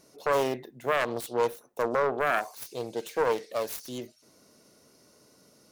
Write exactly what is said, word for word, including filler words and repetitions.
played drums with the Low Rocks in Detroit as Steve